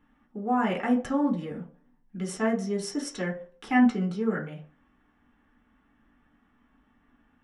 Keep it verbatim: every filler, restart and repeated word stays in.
Why, I told you. Besides, your sister can't endure me.